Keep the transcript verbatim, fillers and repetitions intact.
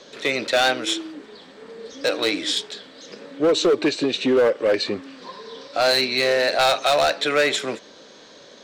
Fifteen times at least. What sort of distance do you like racing? I, uh, I, I like to race from